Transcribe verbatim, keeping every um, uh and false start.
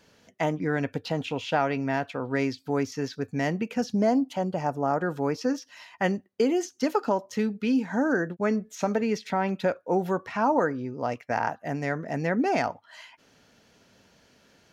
and you're in a potential shouting match or raised voices with men, because men tend to have louder voices. And it is difficult to be heard when somebody is trying to overpower you like that, and they're, and they're male.